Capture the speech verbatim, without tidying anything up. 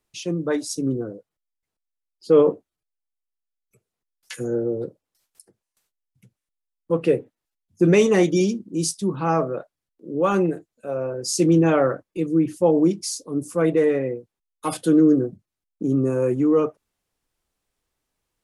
by seminar. So, uh, okay, the main idea is to have one uh, seminar every four weeks on Friday afternoon in uh, Europe